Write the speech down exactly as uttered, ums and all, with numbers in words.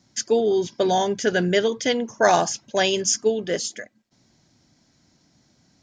Schools belong to the Middleton Cross Plains School District.